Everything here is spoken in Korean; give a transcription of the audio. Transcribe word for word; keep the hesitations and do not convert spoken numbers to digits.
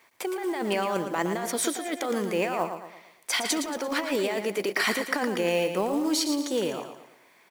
틈만 나면 만나서 수다를 떠는데요. 자주 봐도 할 이야기들이 가득한 게 너무 신기해요.